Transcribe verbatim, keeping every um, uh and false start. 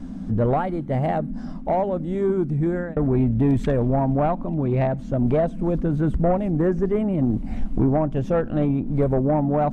Delighted to have all of you here. We do say a warm welcome. We have some guests with us this morning visiting, and we want to certainly give a warm welcome